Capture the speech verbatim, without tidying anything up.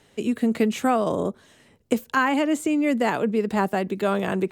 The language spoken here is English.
that you can control. If I had a senior, that would be the path I'd be going on.